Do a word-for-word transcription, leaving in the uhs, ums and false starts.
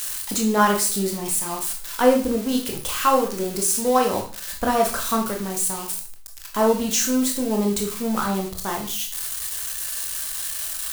I do not excuse myself. I have been weak and cowardly and disloyal, but I have conquered myself. I will be true to the woman to whom I am pledged.